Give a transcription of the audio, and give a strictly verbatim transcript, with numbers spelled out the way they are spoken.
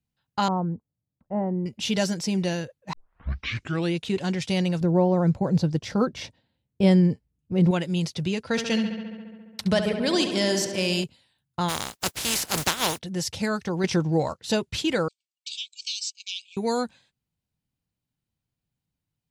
Um, and she doesn't seem to have a particularly acute understanding of the role or importance of the church in in what it means to be a Christian. But it really is a uh, a piece about this character, Richard Rohr. So, Peter, your